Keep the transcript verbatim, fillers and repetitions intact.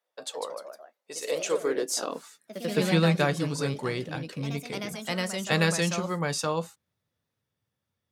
a tour. His introverted self. The feeling, the feeling that he wasn't great at communicating. And as, and as, an, and as an introvert myself,